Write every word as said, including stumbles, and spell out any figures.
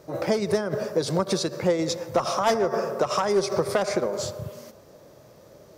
Pay them as much as it pays the higher, the highest professionals.